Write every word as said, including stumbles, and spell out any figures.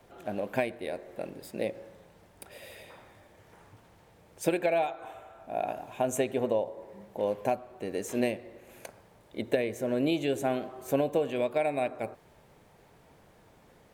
あの書いてあったんですね。それから半世紀ほどこう経ってですね、一体そのにじゅうさん、その当時分からなかった